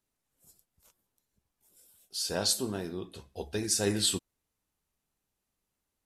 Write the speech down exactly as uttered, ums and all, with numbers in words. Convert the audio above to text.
Zehaztu nahi dut Oteiza hil zuten egun.